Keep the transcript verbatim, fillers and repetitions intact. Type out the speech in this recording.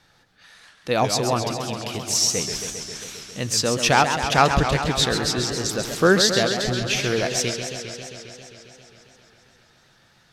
They also want to keep kids safe. And so Child, Child Protective Services is the first step to ensure that safety.